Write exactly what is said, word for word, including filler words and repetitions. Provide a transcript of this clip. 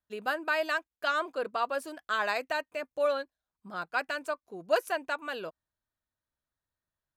तालिबान बायलांक काम करपापसून आडायतात तें पळोवन म्हाका तांचो खूबच संताप मारलो.